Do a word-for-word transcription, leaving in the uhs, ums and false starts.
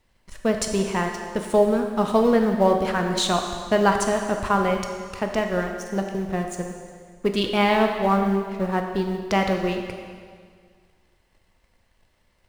were to be heard, the former a hole in the wall behind the shop, the latter a pallid, cadaverous-looking person, with the air of one who had been dead a week.